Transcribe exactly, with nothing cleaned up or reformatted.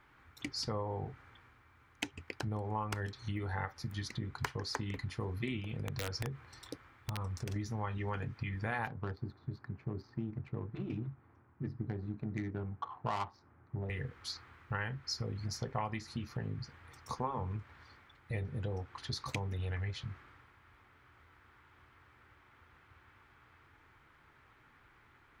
So no longer do you have to just do Control C, Control V, and it does it. Um, the reason why you want to do that versus just Control C, Control V is because you can do them cross layers, right? So you can select all these keyframes, clone, and it'll just clone the animation.